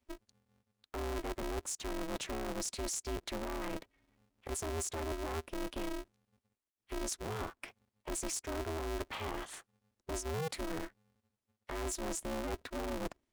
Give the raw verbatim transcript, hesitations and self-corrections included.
However, the next turn of the trail was too steep to ride, and so he started walking again. And his walk, as he strode along the path, was new to her, as was the erect way with